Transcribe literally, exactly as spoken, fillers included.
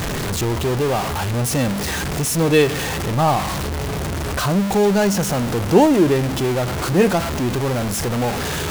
状況ではありません。ですので、まあ観光会社さんとどういう連携が組めるかっていうところなんですけども、